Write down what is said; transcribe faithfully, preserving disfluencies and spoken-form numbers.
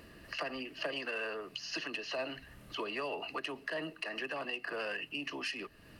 翻译翻译了四分之三左右，我就感感觉到那个译著是有